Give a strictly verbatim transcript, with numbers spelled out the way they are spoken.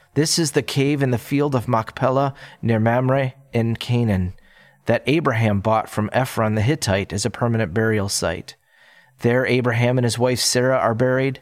This is the cave in the field of Machpelah near Mamre in Canaan that Abraham bought from Ephron the Hittite as a permanent burial site. There Abraham and his wife Sarah are buried,